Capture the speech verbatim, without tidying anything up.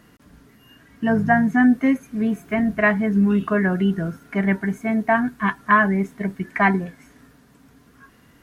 Los danzantes visten trajes muy coloridos que representan a aves tropicales.